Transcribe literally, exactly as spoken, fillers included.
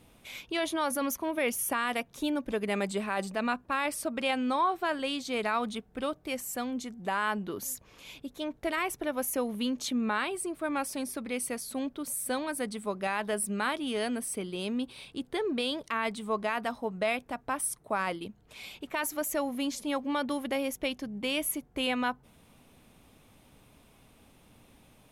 E hoje nós vamos conversar aqui no programa de rádio da Amapar sobre a nova Lei Geral de Proteção de Dados. E quem traz para você, ouvinte, mais informações sobre esse assunto são as advogadas Mariana Seleme e também a advogada Roberta Pasquale. E caso você, ouvinte, tenha alguma dúvida a respeito desse tema,